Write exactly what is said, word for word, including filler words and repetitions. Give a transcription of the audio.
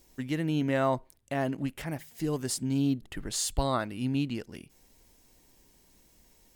we get an email, and we kind of feel this need to respond immediately.